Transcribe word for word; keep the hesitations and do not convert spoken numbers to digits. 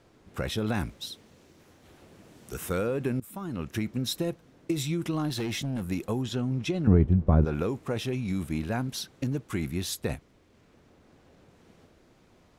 pressure lamps. The third and final treatment step is utilization of the ozone generated by the low-pressure U V lamps in the previous step.